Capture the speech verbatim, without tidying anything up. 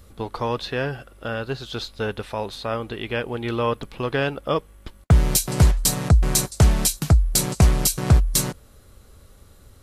chords here. Uh, this is just the default sound that you get when you load the plugin up.